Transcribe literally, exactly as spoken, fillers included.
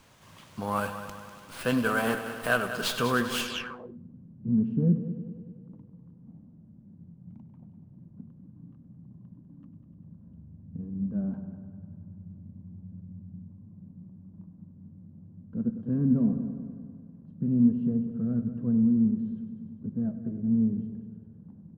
My Fender amp out of the storage in the shed. And uh, got it turned on. It's been in the shed for over twenty years without being used.